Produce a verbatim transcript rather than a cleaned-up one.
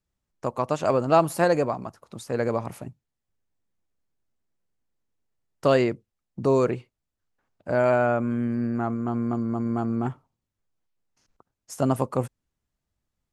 توقعتهاش ابدا، لا مستحيل اجيبها عامه، كنت مستحيل اجيبها حرفيا. طيب دوري. أم... أم... أم... أم... أم... أم. استنى افكر.